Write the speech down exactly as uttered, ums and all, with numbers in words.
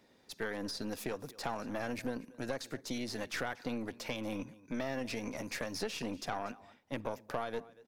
experience in the field of talent management with expertise in attracting, retaining, managing, and transitioning talent in both private